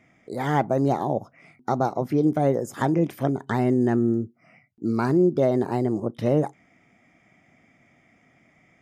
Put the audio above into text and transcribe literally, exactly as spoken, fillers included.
Ja, bei mir auch. Aber auf jeden Fall, es handelt von einem Mann, der in einem Hotel